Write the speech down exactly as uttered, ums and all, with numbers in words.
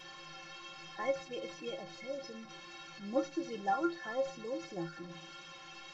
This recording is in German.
Als wir es ihr erzählten, musste sie lauthals loslachen.